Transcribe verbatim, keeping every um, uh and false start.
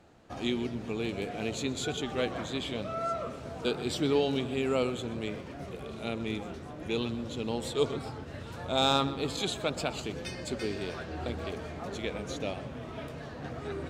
You wouldn't believe it, and it's in such a great position that it's with all my heroes and me, and me villains and all sorts. Um, it's just fantastic to be here. Thank you, to get that start.